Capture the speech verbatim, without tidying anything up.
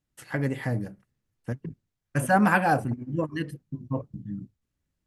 في الحاجه دي حاجه. فاهم؟ بس اهم حاجه في الموضوع ان انت تكون خاطر يعني.